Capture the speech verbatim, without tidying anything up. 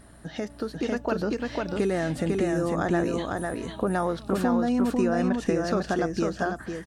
gestos y, gestos recuerdos, y recuerdos que le dan sentido, que le dan sentido a, la vida, a la vida. Con la voz profunda y emotiva de Mercedes Sosa, la pieza